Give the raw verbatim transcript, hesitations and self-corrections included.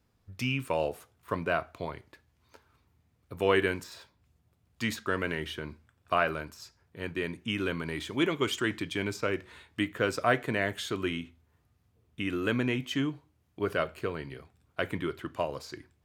devolve from that point. Avoidance, discrimination, violence, and then elimination. We don't go straight to genocide because I can actually eliminate you without killing you. I can do it through policy.